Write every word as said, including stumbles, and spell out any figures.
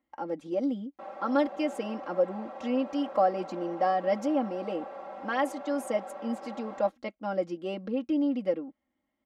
ಅವಧಿಯಲ್ಲಿ ಅಮರ್ತ್ಯ ಸೇನ್ ಅವರು ಟ್ರಿನಿಟಿ ಕಾಲೇಜಿನಿಂದ ರಜೆಯ ಮೇಲೆ ಮ್ಯಾಸಚೂಸೆಟ್ಸ್ ಇನ್ಸ್ಟಿಟ್ಯೂಟ್ ಆಫ್ ಟೆಕ್ನಾಲಜಿಗೆ ಭೇಟಿ ನೀಡಿದರು.